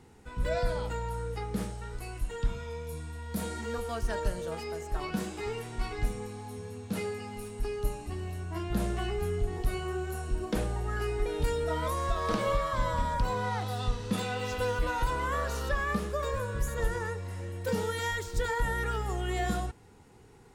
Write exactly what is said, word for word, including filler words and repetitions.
Nu pot să cânt jos pe scaun.